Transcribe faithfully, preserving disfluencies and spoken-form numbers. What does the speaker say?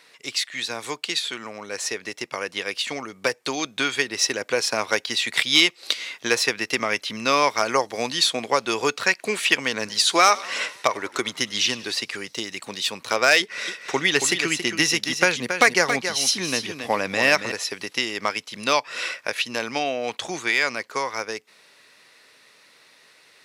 Excuse invoquée selon la C F D T par la direction, le bateau devait laisser la place à un vraquier sucrier. La C F D T Maritime Nord a alors brandi son droit de retrait confirmé lundi soir par le comité d'hygiène, de sécurité et des conditions de travail. Pour lui, la, Pour lui, sécurité, la sécurité des équipages n'est pas garantie si le navire prend la mer. La C F D T Maritime Nord a finalement trouvé un accord avec